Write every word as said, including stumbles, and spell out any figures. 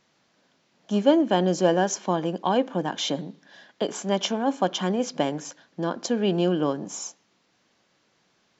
given Venezuela's falling oil production, it's natural for Chinese banks not to renew loans